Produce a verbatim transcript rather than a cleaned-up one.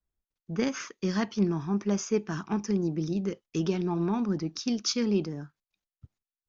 Death est rapidement remplacé par Anthony Bleed, également membre de Kill Cheerleader.